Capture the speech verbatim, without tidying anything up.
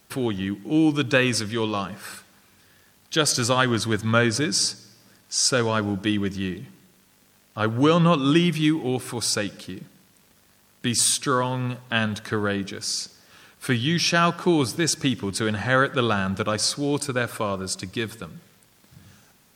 for you all the days of your life. Just as I was with Moses, so I will be with you. I will not leave you or forsake you. Be strong and courageous, for you shall cause this people to inherit the land that I swore to their fathers to give them.